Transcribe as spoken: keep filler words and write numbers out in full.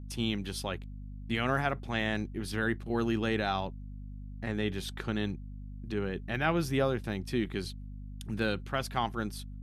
team just like the owner had a plan. It was very poorly laid out, and they just couldn't do it. And that was the other thing too, because the press conference